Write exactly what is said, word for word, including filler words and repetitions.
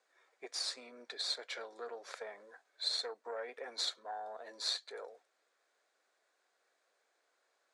It seemed such a little thing, so bright and small and still.